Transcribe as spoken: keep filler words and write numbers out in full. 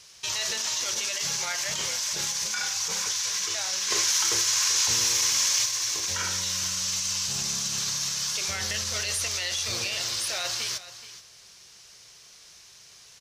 दस छोटे वाले टमाटर डाल टमाटर थोड़े से मैश हो गए, साथ ही